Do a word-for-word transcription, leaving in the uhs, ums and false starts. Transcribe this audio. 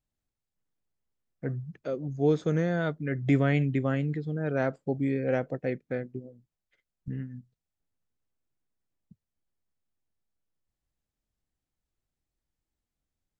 अ, वो सुने हैं आपने, डिवाइन डिवाइन के सुने हैं? रैप, वो भी रैपर टाइप का है डिवाइन। हम्म।